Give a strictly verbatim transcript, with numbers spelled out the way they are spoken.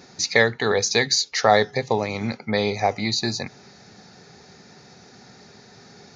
These characteristics, tripiptyline, may have uses in